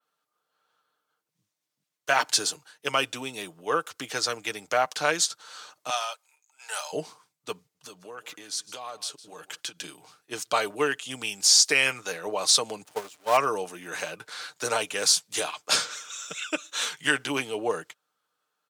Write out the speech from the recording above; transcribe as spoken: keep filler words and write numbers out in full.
Baptism. Am I doing a work because I'm getting baptized? Uh, no. The the work is God's work to do. If by work you mean stand there while someone pours water over your head, then I guess, yeah, you're doing a work.